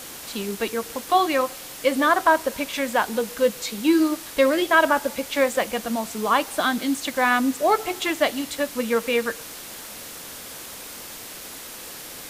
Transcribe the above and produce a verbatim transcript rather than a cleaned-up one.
to you, but your portfolio is not about the pictures that look good to you. They're really not about the pictures that get the most likes on Instagram or pictures that you took with your favorite